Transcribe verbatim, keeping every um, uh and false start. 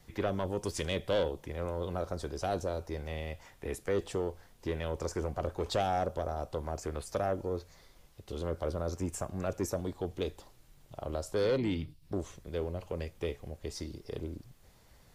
Tiras más fotos, tiene todo, tiene una canción de salsa, tiene de despecho, tiene otras que son para recochar, para tomarse unos tragos. Entonces me parece un artista, un artista muy completo. Hablaste de él y uf, de una conecté, como que sí, él